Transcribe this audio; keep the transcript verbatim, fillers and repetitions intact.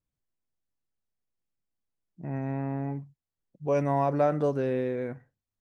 Mm, bueno, hablando de